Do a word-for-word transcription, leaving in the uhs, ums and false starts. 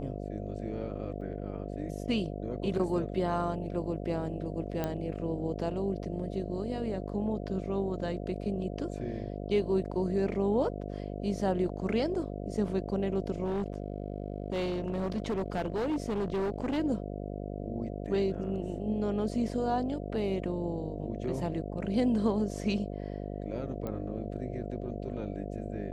Sí, nos iba a, re- a- sí, Sí, nos iba a y lo conquistar. golpeaban y lo golpeaban y lo golpeaban y el robot a lo último llegó y había como otro robot ahí pequeñito. Sí. Llegó y cogió el robot y salió corriendo y se fue con el otro robot. Eh, mejor dicho, lo cargó y se lo llevó corriendo. Uy, Pues tenaz. n- no nos hizo daño, pero pues Huyó. salió corriendo, sí. Claro, para no infringir de pronto las leyes de,